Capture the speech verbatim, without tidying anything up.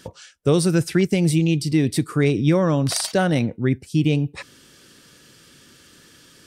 Those are the three things you need to do to create your own stunning repeating pattern.